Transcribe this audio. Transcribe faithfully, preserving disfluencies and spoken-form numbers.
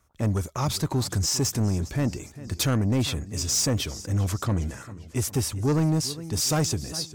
And with obstacles consistently impending, determination is essential in overcoming them. It's this willingness, decisiveness,